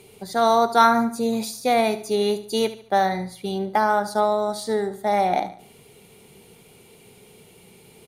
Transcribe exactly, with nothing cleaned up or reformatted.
收装机械及基本频道收视费